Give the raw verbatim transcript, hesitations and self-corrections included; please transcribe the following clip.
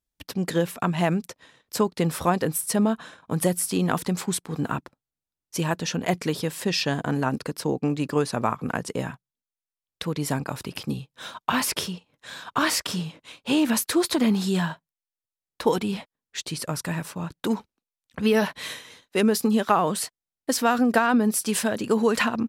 Griff am Hemd, zog den Freund ins Zimmer und setzte ihn auf dem Fußboden ab. Sie hatte schon etliche Fische an Land gezogen, die größer waren als er. Todi sank auf die Knie. »Oski, Oski, hey, was tust du denn hier?« »Todi«, stieß Oskar hervor, »du, wir, wir müssen hier raus. Es waren Garments, die Ferdi geholt haben.